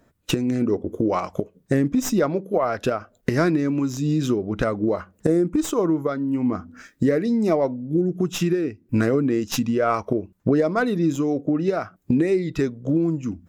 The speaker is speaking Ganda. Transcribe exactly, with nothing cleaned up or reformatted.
kye ngenda okukuwaako. Empisi yamukwata era n'emuziyiza obutagwa. Empisi oluvannyuma yalinnya waggulu ku kire nayo n'ekiryako. Bwe yamaliriza okulya n'eyita eggunju